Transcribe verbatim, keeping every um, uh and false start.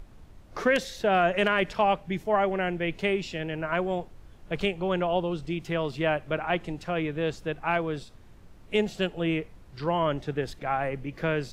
Chris uh, and I talked before I went on vacation, and I won't, I can't go into all those details yet, but I can tell you this, that I was instantly drawn to this guy because